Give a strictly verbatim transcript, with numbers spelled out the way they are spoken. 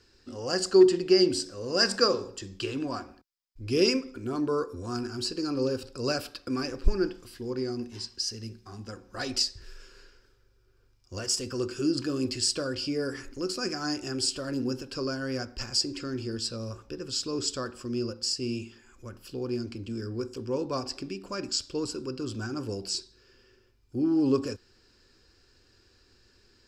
Let's go to the games. Let's go to game one. Game number one. I'm sitting on the left. Left. My opponent, Florian, is sitting on the right. Let's take a look who's going to start here. It looks like I am starting with the Talaria passing turn here, so a bit of a slow start for me. Let's see what Florian can do here with the robots. Can be quite explosive with those mana volts. Ooh, look at